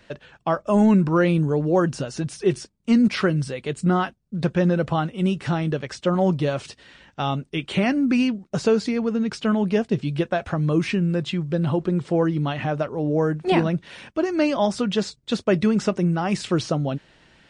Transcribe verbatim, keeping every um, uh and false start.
Our own brain rewards us. It's it's intrinsic. It's not dependent upon any kind of external gift. Um, it can be associated with an external gift. If you get that promotion that you've been hoping for, you might have that reward yeah. feeling. But it may also just, just by doing something nice for someone.